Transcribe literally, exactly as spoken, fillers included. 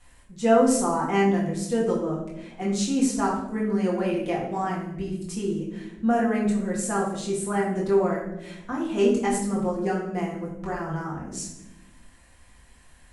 Jo saw and understood the look, and she stopped grimly away to get wine and beef tea, muttering to herself as she slammed the door, "I hate estimable young men with brown eyes."